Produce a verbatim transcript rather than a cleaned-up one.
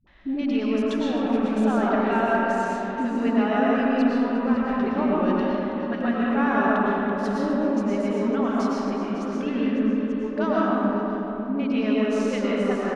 Lydia was torn from the side of Bacchus, who with Ione was borne rapidly onward, but when the crowd, small as this or not, because the gloom, were gone, Lydia was still